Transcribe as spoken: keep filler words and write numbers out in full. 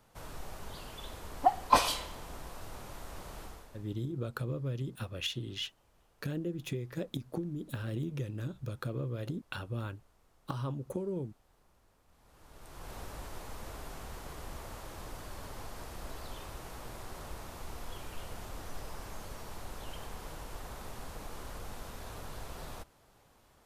Babiri bakaba bari abashaija kandi ebicweka ikumi ahari igana bakaba bari abaana. Aha mukoro ogu